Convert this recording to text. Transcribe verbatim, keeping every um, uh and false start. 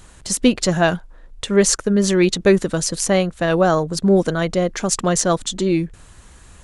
To speak to her, to risk the misery to both of us of saying farewell, was more than I dared trust myself to do.